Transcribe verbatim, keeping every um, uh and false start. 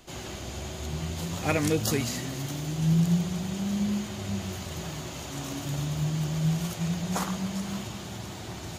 Adam, move please.